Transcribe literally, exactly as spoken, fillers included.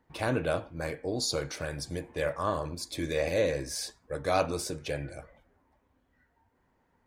Canada may also transmit their arms to their heirs, regardless of gender.